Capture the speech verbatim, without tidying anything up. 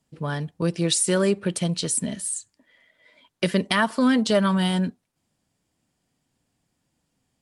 one with your silly pretentiousness. If an affluent gentleman